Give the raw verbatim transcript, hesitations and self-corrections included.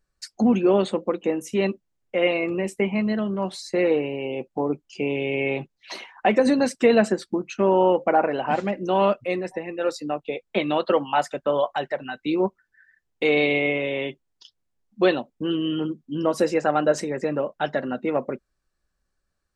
Curioso, porque en, sí en, en este género no sé, porque hay canciones que las escucho para relajarme, no en este género, sino que en otro más que todo alternativo. Eh, bueno, mm, no sé si esa banda sigue siendo alternativa, porque